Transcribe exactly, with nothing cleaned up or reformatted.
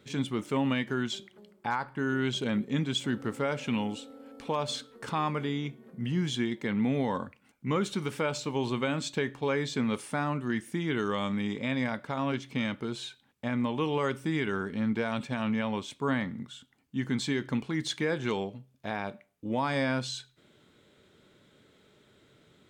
with filmmakers, actors, and industry professionals, plus comedy, music, and more. Most of the festival's events take place in the Foundry Theater on the Antioch College campus and the Little Art Theater in downtown Yellow Springs. You can see a complete schedule at Y S